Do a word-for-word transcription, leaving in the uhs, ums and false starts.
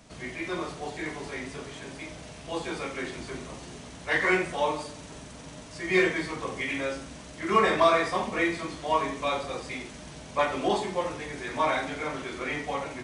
We treat them as posterior foci insufficiency, posterior circulation symptoms, recurrent falls, severe episodes of giddiness. You do an M R I, some brain, some small infarcts are seen. But the most important thing is the M R I angiogram, which is very important.